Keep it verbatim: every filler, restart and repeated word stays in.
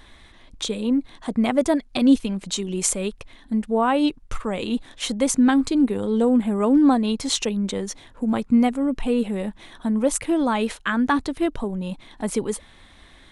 Jane had never done anything for Julie's sake, and why, pray, should this mountain girl loan her own money to strangers who might never repay her, and risk her life and that of her pony, as it was